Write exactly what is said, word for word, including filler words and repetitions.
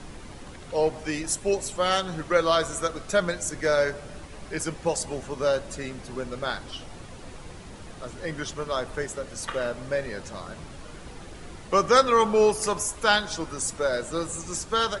of the sports fan who realises that with ten minutes to go, it's impossible for their team to win the match. As an Englishman, I've faced that despair many a time. But then there are more substantial despairs. There's a despair that